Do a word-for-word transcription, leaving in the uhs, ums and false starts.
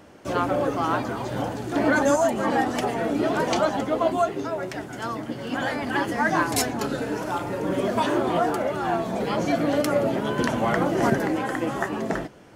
No, he gave her another house.